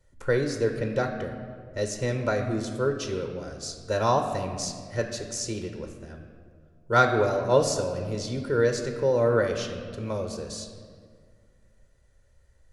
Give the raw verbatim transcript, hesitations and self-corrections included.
Praise their conductor, as him by whose virtue it was that all things had succeeded with them. Raguel also in his Eucharistical oration to Moses.